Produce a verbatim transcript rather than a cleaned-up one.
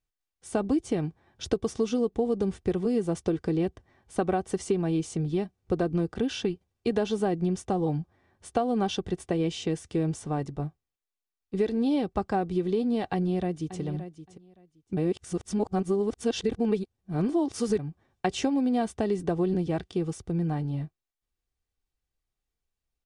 Событием, что послужило поводом впервые за столько лет собраться всей моей семье под одной крышей и даже за одним столом, стала наша предстоящая с Кёем свадьба. Вернее, пока объявление о ней родителям. О чем у меня остались довольно яркие воспоминания.